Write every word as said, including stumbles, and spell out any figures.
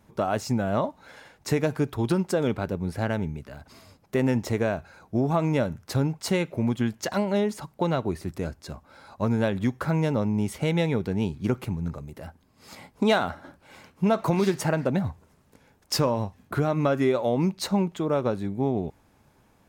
또 아시나요? 제가 그 도전장을 받아본 사람입니다. 때는 제가 오 학년 전체 고무줄 짱을 석권하고 있을 때였죠. 어느 날 육 학년 언니 세 명이 오더니 이렇게 묻는 겁니다. 야, 나 고무줄 잘한다며? 저 그 한마디에 엄청 쫄아가지고